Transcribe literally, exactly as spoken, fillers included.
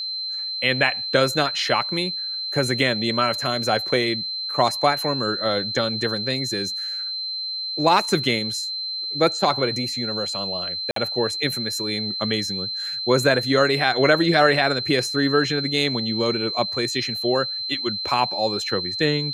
And that does not shock me because, again, the amount of times I've played cross-platform or uh, done different things is lots of games. Let's talk about a D C Universe Online. That, of course, infamously and amazingly, was that if you already had whatever you already had in the P S three version of the game, when you loaded up PlayStation four, it would pop all those trophies. Ding,